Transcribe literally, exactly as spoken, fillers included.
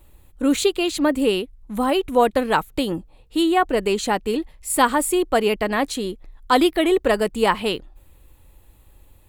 ऋषिकेशमध्ये white water rafting ही या प्रदेशातील साहसी पर्यटनाची अलीकडील प्रगती आहे.